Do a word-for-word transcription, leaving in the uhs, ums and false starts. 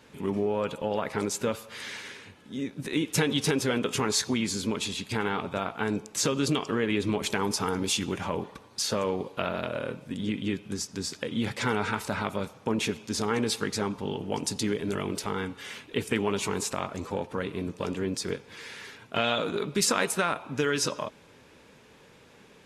reward, all that kind of stuff. You, you, tend, you tend to end up trying to squeeze as much as you can out of that, and so there's not really as much downtime as you would hope. So uh, you, you, there's, there's, you kind of have to have a bunch of designers, for example, want to do it in their own time if they want to try and start incorporating Blender into it. Uh, besides that, there is